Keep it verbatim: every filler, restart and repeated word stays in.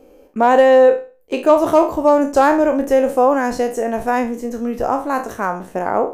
Maar uh, ik kan toch ook gewoon een timer op mijn telefoon aanzetten en na vijfentwintig minuten af laten gaan, mevrouw?